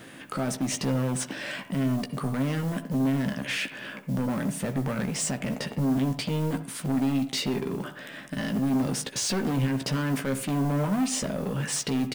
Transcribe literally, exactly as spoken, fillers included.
Crosby, Stills, and Graham Nash, born February second, nineteen forty-two. And we most certainly have time for a few more, so stay tuned.